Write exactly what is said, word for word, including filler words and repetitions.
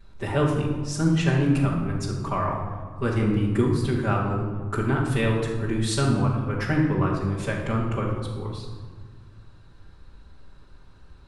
The healthy, sunshiny countenance of Carl, let him be ghost or goblin, could not fail to produce somewhat of a tranquilizing effect on Teufelsbürst.